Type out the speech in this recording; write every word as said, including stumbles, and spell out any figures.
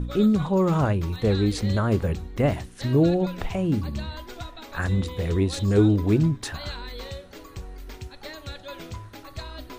In Horai there is neither death nor pain, and there is no winter.